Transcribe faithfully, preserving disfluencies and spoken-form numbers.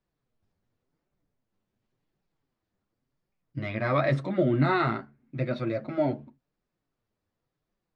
Negraba, es como una, de casualidad, como,